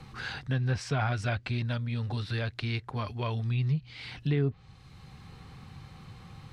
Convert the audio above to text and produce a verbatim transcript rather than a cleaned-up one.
na nasaha zake na miongozo yake kwa waumini. Leo